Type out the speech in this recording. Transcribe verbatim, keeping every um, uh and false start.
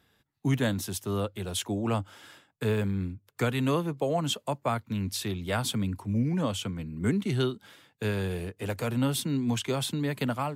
uddannelsessteder eller skoler. Øhm, gør det noget ved borgernes opbakning til jer som en kommune og som en myndighed? Øh, eller gør det noget sådan, måske også sådan mere generelt